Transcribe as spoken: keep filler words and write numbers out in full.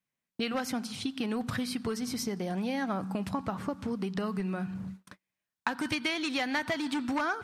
les lois scientifiques et nos présupposés sur ces dernières qu'on prend parfois pour des dogmes. À côté d'elle, il y a Nathalie Dubois,